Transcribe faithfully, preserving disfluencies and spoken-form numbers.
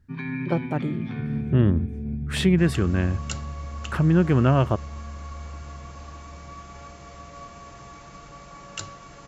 だったり、うん、不思議ですよね。髪の毛も長かった